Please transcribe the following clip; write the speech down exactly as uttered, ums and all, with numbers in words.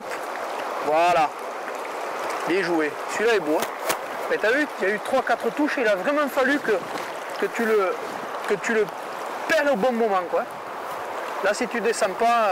Voilà. Bien joué. Celui-là est beau. Hein. Mais t'as vu, il y a eu trois quatre touches et il a vraiment fallu que, que, tu le, que tu le pelles au bon moment, quoi. Là, si tu descends pas...